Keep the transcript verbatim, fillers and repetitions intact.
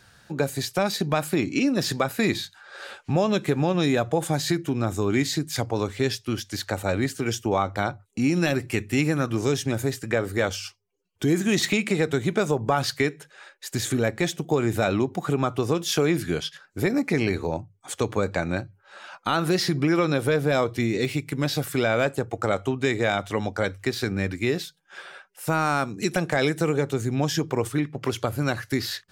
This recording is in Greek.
τον καθιστά συμπαθή. Είναι συμπαθής. Μόνο και μόνο η απόφαση του να δωρήσει τις αποδοχές του στις καθαρίστρες του ΆΚΑ είναι αρκετή για να του δώσει μια θέση στην καρδιά σου. Το ίδιο ισχύει και για το γήπεδο μπάσκετ στις φυλακές του Κορυδαλού που χρηματοδότησε ο ίδιος. Δεν είναι και λίγο αυτό που έκανε. Αν δεν συμπλήρωνε βέβαια ότι έχει εκεί μέσα φιλαράκια που κρατούνται για τρομοκρατικές ενέργειες, θα ήταν καλύτερο για το δημόσιο προφίλ που προσπαθεί να χτίσει.